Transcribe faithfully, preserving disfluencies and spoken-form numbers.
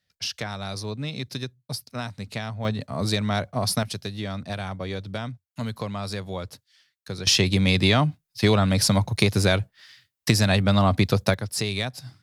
skálázódni. Itt ugye azt látni kell, hogy azért már a Snapchat egy olyan erába jött be, amikor már azért volt közösségi média. Ha jól emlékszem, akkor kétezer-tizenegyben alapították a céget,